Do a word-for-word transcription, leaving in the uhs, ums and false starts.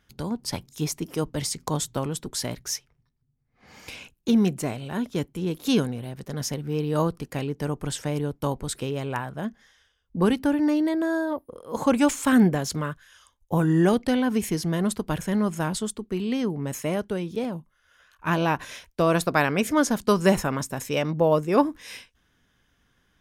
Το τσακίστηκε ο περσικός στόλος του Ξέρξη. Η Μιτζέλα, γιατί εκεί ονειρεύεται να σερβίρει ό,τι καλύτερο προσφέρει ο τόπος και η Ελλάδα, μπορεί τώρα να είναι ένα χωριό φάντασμα, ολότελα βυθισμένο στο παρθένο δάσος του Πηλίου, με θέα το Αιγαίο. Αλλά τώρα στο παραμύθι μας αυτό δεν θα μας σταθεί εμπόδιο.